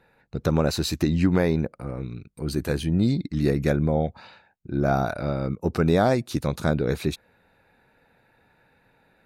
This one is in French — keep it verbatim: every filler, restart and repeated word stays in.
notamment la société Humane euh, aux États-Unis. Il y a également la euh, OpenAI qui est en train de réfléchir